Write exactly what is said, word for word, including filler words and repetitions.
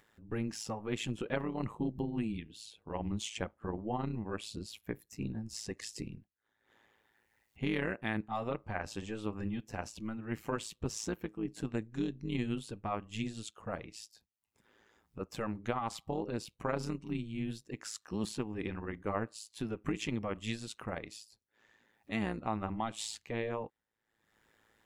brings salvation to everyone who believes. Romans chapter one, verses fifteen and sixteen. Here and other passages of the New Testament refer specifically to the good news about Jesus Christ. The term gospel is presently used exclusively in regards to the preaching about Jesus Christ, and on a much scale